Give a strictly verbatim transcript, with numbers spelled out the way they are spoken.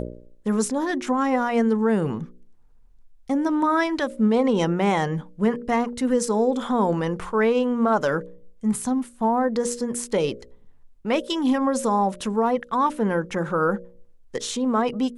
There was not a dry eye in the room. And the mind of many a man went back to his old home and praying mother in some far distant state, making him resolve to write oftener to her that she might be